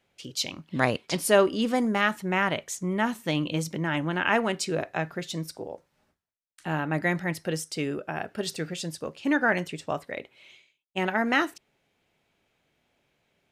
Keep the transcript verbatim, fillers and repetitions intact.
teaching. Right. And so even mathematics, nothing is benign. When I went to a, a Christian school, uh, my grandparents put us to uh, put us through a Christian school, kindergarten through twelfth grade. And our math